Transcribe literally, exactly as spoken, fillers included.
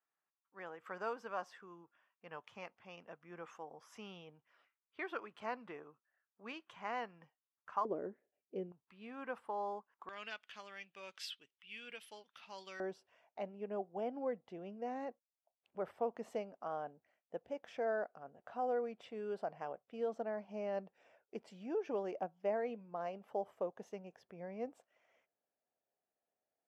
really. For those of us who, you know, can't paint a beautiful scene, here's what we can do. We can color in beautiful grown-up coloring books with beautiful colors. And, you know, when we're doing that, we're focusing on the picture, on the color we choose, on how it feels in our hand. It's usually a very mindful, focusing experience.